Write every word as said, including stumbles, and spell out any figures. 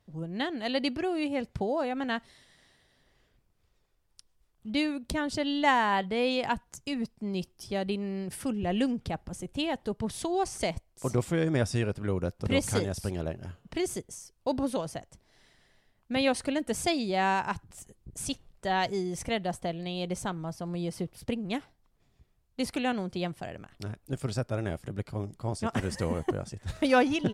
hunden. Eller det beror ju helt på. Jag menar, du kanske lär dig att utnyttja din fulla lungkapacitet och på så sätt... Och då får jag ju mer syret i blodet och Precis. Då kan jag springa längre. Precis, och på så sätt. Men jag skulle inte säga att sitta i skräddarställning är detsamma som att ge sig ut och springa. Det skulle jag nog inte jämföra det med. Nej, nu får du sätta dig ner för det blir kon- konstigt ja. när du står upp och jag sitter. jag, gillar,